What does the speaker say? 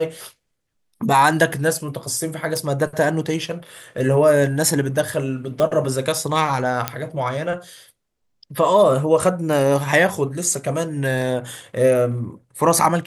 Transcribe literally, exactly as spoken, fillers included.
بقى عندك ناس متخصصين في حاجه اسمها داتا انوتيشن، اللي هو الناس اللي بتدخل بتدرب الذكاء الصناعي على حاجات معينه. فاه هو خدنا هياخد لسه كمان آه، آم، فرص عمل